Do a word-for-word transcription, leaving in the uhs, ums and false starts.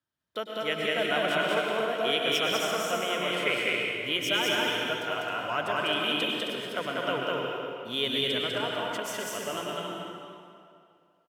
तत्यधिकनवशतोत्तरैकसहस्रतमे वर्षे देसाई तथा वाजपेयी च दृष्टवन्तौ येन जनतापक्षस्य पतनम्